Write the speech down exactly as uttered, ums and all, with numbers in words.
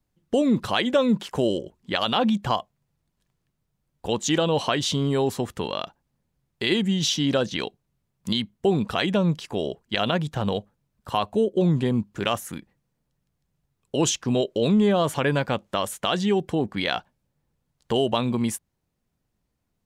本怪談機構柳田。こちらの配信用ソフトは エービーシー ラジオ日本怪談機構柳田の過去音源プラス、惜しくもオンエアされなかったスタジオトークや当番組